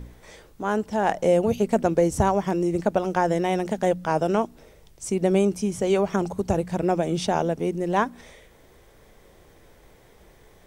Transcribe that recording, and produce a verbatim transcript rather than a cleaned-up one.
maanta ee wixii ka dambeeyay waxaan idinka balan qaadaynaa inaan ka qayb qaadano si dhameyntiisa iyo waxaan ku tari karnaba insha Allah biidnillah